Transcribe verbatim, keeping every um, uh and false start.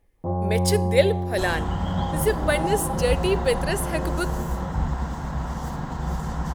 مےٚ چھ دل پھۄلان ز پننس ڈرٹی پترس ہیکہٕ بہٕ